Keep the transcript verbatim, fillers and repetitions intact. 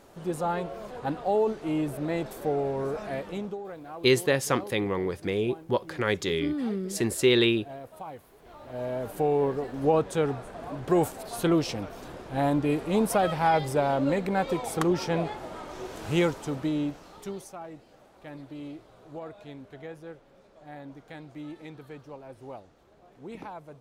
Design and all is made for uh, indoor and outdoor. Is there something wrong with me? What can I do? Mm. Sincerely, uh, five uh, for waterproof solution, and the inside has a magnetic solution here to be two sides can be working together and can be individual as well. We have a